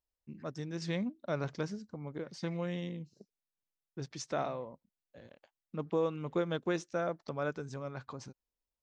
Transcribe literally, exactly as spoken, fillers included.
¿Atiendes bien a las clases? Como que soy muy despistado. eh, no puedo, me, cue- me cuesta tomar atención a las cosas.